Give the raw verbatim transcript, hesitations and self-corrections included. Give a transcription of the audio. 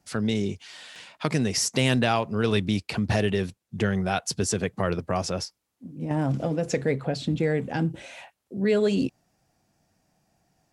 for me, how can they stand out and really be competitive during that specific part of the process? Yeah. Oh, that's a great question, Jared. Um, really,